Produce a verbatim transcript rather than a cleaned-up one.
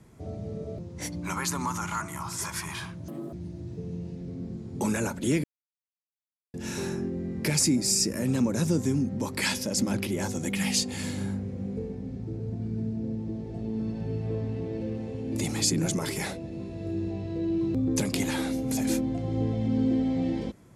Lo ves de un modo erróneo, Zephyr. Una labriega. Casi se ha enamorado de un bocazas malcriado de Crash. Dime si no es magia. Tranquila, Zeph.